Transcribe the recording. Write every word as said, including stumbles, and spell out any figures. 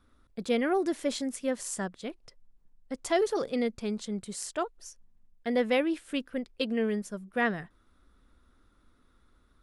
a general deficiency of subject, a total inattention to stops, and a very frequent ignorance of grammar.